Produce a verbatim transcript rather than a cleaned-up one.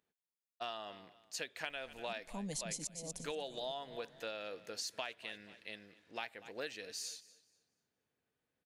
um, to kind of like, like go along with the, the spike in, in lack of religious,